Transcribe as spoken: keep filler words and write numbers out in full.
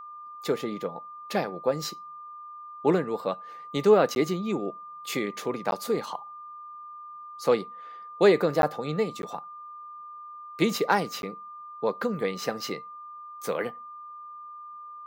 就是一种债务关系。无论如何，你都要竭尽义务去处理到最好。所以，我也更加同意那句话：比起爱情，我更愿意相信责任。